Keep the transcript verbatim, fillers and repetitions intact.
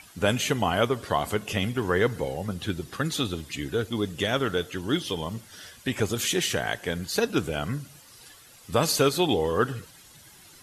Then Shemaiah the prophet came to Rehoboam and to the princes of Judah who had gathered at Jerusalem because of Shishak, and said to them, Thus says the Lord,